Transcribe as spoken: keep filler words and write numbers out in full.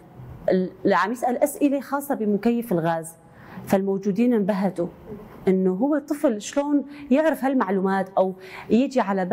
اللي عم يسأل أسئلة خاصة بمكيف الغاز، فالموجودين انبهتوا إنه هو طفل شلون يعرف هالمعلومات أو يجي على